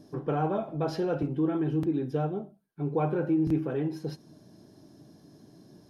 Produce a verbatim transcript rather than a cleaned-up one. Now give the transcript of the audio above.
L'emprada va ser la tintura més utilitzada en quatre tints diferents d'estil.